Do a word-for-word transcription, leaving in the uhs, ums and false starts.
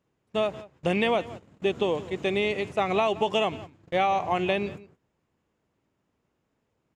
धन्यवाद देतो की त्यांनी एक चांगला उपक्रम या ऑनलाईन